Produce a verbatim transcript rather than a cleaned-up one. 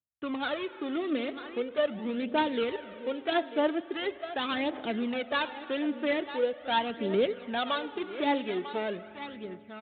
तुम्हारी सुलू में उनकर भूमिका लेल उनका सर्वश्रेष्ठ सहायक अभिनेता फिल्म फेयर पुरस्कारक लेल नामांकित कयल गेल छल।